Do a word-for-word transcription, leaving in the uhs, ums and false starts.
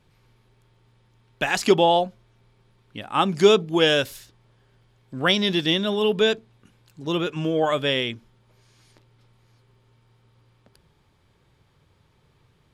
Basketball, yeah, I'm good with reining it in a little bit, a little bit more of a